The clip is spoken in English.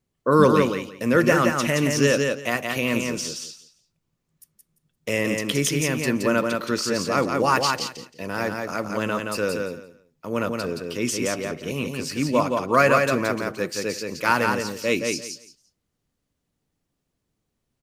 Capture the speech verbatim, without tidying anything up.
early, early. and they're, they're down, down ten zip, zip at Kansas. Kansas. And, and Casey, Casey Hampton, Hampton went up went to Chris Sims. I watched it, and I, I, I went up to I went up to Casey after the game because he walked right up to him after the pick six and got in his face.